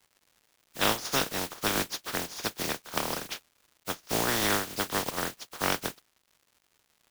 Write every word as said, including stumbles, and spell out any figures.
ELSA includes Principia College, a four-year liberal arts private